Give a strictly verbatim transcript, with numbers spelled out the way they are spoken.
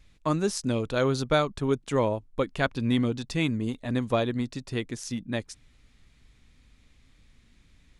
On this note, I was about to withdraw, but Captain Nemo detained me and invited me to take a seat next.